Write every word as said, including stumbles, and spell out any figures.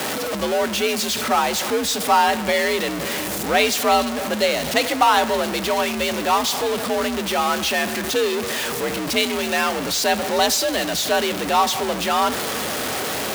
of the Lord Jesus Christ, crucified, buried, and raised from the dead. Take your Bible and be joining me in the Gospel according to John chapter two. We're continuing now with the seventh lesson and a study of the Gospel of John.